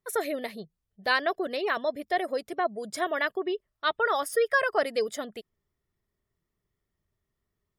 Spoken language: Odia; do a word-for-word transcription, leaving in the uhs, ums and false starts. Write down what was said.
ବିଶ୍ୱାସ ହେଉନାହିଁ, ଦାନକୁ ନେଇ ଆମ ଭିତରେ ହୋଇଥିବା ବୁଝାମଣାକୁ ବି ଆପଣ ଅସ୍ୱୀକାର କରିଦେଉଛନ୍ତି।